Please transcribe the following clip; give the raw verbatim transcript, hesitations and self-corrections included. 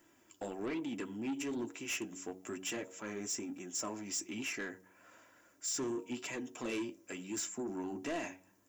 already the major location for project financing in Southeast Asia, so it can play a useful role there.